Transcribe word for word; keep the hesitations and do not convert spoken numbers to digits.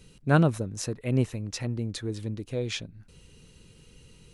None of them said anything tending to his vindication.